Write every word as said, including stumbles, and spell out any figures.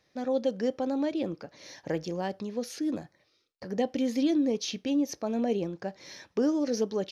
народа Г. Пономаренко родила от него сына. Когда презренный отщепенец Пономаренко был разоблачен